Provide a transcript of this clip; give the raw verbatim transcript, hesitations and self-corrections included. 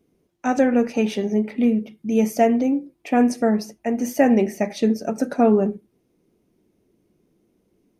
Other locations include the ascending, transverse and descending sections of the colon.